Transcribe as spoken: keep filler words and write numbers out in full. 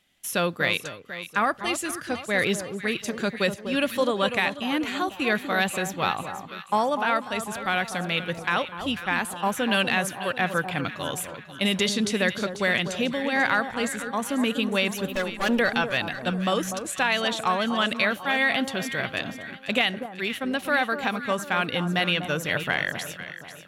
So great. So great. Our Places cookware is great to cook with, beautiful to look at, and healthier for us as well. All of Our Places products are made without P FAS, also known as forever chemicals. In addition to their cookware and tableware, Our Place is also making waves with their Wonder Oven, the most stylish all-in-one air fryer and toaster oven. Again, free from the forever chemicals found in many of those air fryers.